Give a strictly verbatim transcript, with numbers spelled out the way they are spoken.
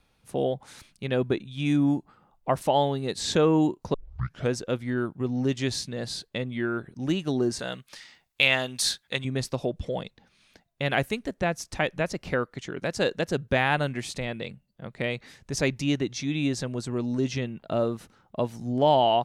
full, you know, but you are following it so close because of your religiousness and your legalism, and and you miss the whole point. And I think that that's ty- that's a caricature. That's a that's a bad understanding. Okay, this idea that Judaism was a religion of of law